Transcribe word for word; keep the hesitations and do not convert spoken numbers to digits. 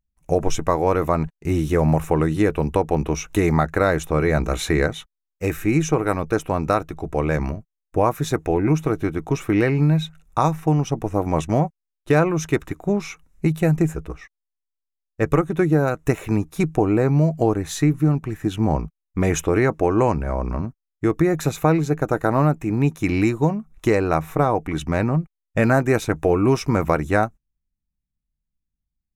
όπως υπαγόρευαν η γεωμορφολογία των τόπων τους και η μακρά ιστορία Ανταρσίας, ευφυείς οργανωτές του Αντάρτικου πολέμου, που άφησε πολλούς στρατιωτικούς φιλέλληνες άφωνους από θαυμασμό και άλλους σκεπτικούς ή και αντίθετος. Επρόκειτο για τεχνική πολέμου ορεσίβιων πληθυσμών, με ιστορία πολλών αιώνων, η οποία εξασφάλιζε κατά κανόνα τη νίκη λίγων και ελαφρά οπλισμένων ενάντια σε πολλούς με βαριά